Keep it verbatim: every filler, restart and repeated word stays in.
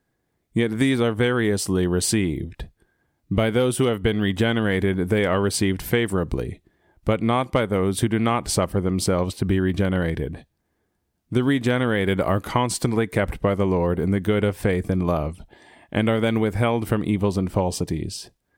Yet these are variously received. By those who have been regenerated they are received favorably, but not by those who do not suffer themselves to be regenerated. The regenerated are constantly kept by the Lord in the good of faith and love, and are then withheld from evils and falsities.